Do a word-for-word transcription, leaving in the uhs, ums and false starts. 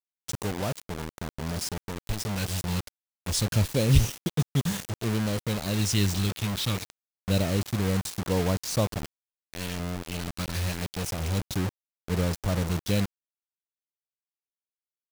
go watch it all the time. So the person that is not a soccer fan, even my friend Alice is looking shocked that I actually wanted to go watch soccer. And, you know, but I, I guess I had to. It was part of the journey.